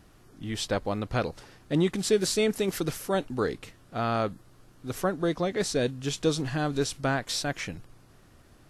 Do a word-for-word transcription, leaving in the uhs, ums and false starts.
you step on the pedal. And you can say the same thing for the front brake. Uh, the front brake, like I said, just doesn't have this back section.